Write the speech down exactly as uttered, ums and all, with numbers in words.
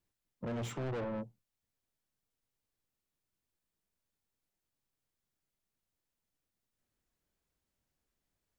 مشهورة.